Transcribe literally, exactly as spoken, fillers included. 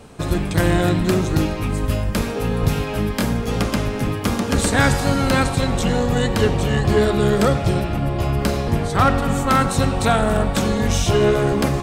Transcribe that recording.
The candles lit. This has to last until we get together again. It's hard to find some time to share with